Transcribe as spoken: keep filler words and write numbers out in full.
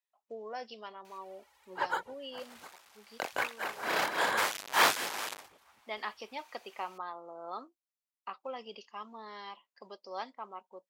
pula gimana mau ngegangguin begitu. Dan akhirnya ketika malam aku lagi di kamar, kebetulan kamarku